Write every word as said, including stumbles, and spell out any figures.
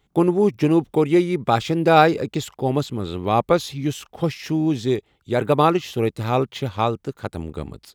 کُنوُہ جنوٗب کوریٲیی باشنٛدٕ آیہِ أکِس قومس منٛز واپس یُس خۄش چھُ زِ یرغمالٕچ صورتحال چھِ حل تہٕ ختٕم گٔمٕژ۔